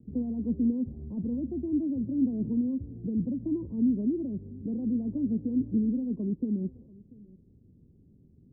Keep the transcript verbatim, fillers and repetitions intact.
Toda la cocina, aprovéchate antes del treinta de junio del préstamo Amigo Libre, de rápida concesión y libre de comisiones.